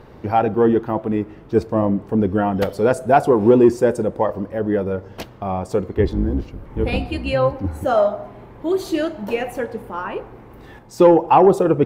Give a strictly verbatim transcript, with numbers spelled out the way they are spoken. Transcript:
how to grow your company just from from the ground up. So that's that's what really sets it apart from every other uh, certification in the industry. You're Thank welcome. you, Gil. So who should get certified? So our certification